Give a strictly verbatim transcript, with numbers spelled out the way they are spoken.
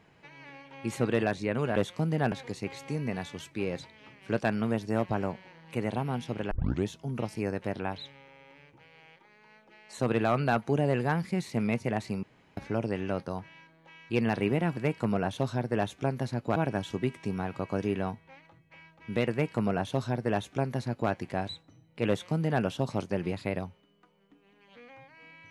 Y sobre las llanuras esconden a los que se extienden a sus pies, flotan nubes de ópalo que derraman sobre las nubes un rocío de perlas. Sobre la onda pura del Ganges se mece la simbólica flor del loto, y en la ribera verde como las hojas de las plantas acuáticas guarda su víctima el cocodrilo. Verde como las hojas de las plantas acuáticas que lo esconden a los ojos del viajero.